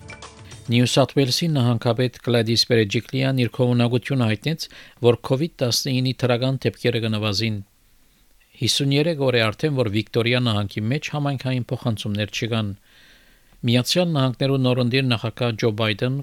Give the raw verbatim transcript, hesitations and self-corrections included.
Նյու Սաութ Ուելսի նահանգապետ Գլադիս Բերեջիկլիան իր քողունակությունը հայտնեց, որ կովիդ տասնինի թրական դեպքերը կնվազին։ հիսուներեք օր է արդեն, որ Վիկտորիա նահանգի մեջ համայնքային փոխանցումներ չկան։ Միացյալ Նահանգներու նորընտիր նախագահ Ջո Բայդեն